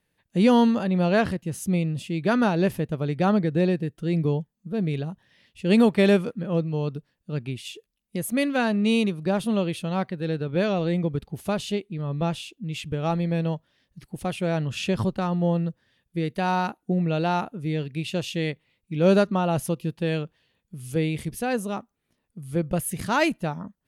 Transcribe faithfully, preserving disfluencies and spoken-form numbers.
היום אני מארח את יסמין, שהיא גם מאלפת, אבל היא גם מגדלת את רינגו ומילה, שרינגו הוא כלב מאוד מאוד רגיש. יסמין ואני נפגשנו לראשונה כדי לדבר על רינגו בתקופה שהיא ממש נשברה ממנו, בתקופה שהוא היה נושך אותה המון, והיא הייתה אומללה, והיא הרגישה שהיא לא יודעת מה לעשות יותר, והיא חיפשה עזרה. ובשיחה איתה,